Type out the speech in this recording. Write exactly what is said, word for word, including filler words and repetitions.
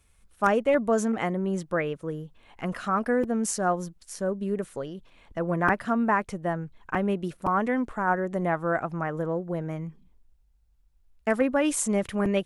fight their bosom enemies bravely, and conquer themselves so beautifully that when I come back to them, I may be fonder and prouder than ever of my little women." Everybody sniffed when they